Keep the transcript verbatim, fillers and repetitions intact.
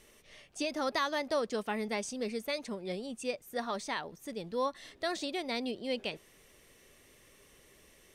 街头大乱斗就发生在新北市三重仁义街，四号下午四点多，当时一对男女因为改。